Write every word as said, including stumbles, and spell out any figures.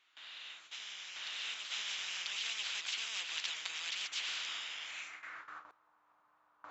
Но я не хотела об этом говорить.